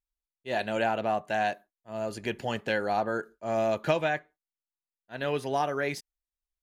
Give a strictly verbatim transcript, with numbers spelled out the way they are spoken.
Yeah, no doubt about that. Uh, that was a good point there, Robert. Uh, Kovac, I know it was a lot of racing.